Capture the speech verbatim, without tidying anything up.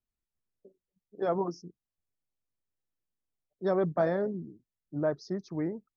Il y avait aussi, il y avait Bayern, Leipzig, oui.